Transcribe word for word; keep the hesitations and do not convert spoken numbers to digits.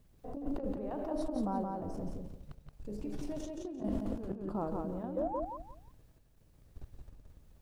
Punkte Wert als Normalpreise. Es gibt verschiedene Karten, ja?